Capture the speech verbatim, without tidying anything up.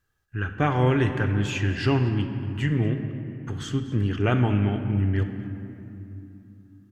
La parole est à Monsieur Jean-Louis Dumont, pour soutenir l'amendement numéro